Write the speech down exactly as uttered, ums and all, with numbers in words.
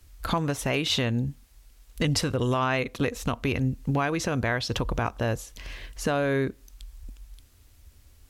conversation into the light. Let's not be in, why are we so embarrassed to talk about this? So